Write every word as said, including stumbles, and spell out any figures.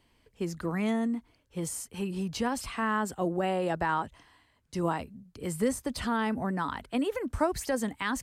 his grin, his he, he just has a way about, do I, is this the time or not? And even Probst doesn't ask